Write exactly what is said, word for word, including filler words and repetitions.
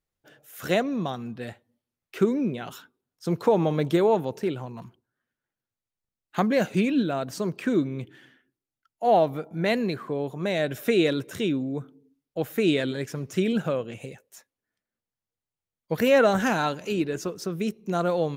främmande kungar som kommer med gåvor till honom. Han blir hyllad som kung av människor med fel tro och fel liksom, tillhörighet. Och redan här i det så, så vittnar det om